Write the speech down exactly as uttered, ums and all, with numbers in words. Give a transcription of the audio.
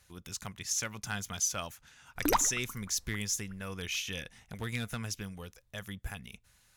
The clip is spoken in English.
with this company several times myself. I can say from experience they know their shit, and working with them has been worth every penny.